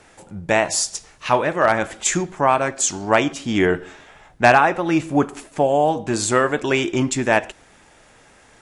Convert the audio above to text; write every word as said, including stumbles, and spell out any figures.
best. However, I have two products right here that I believe would fall deservedly into that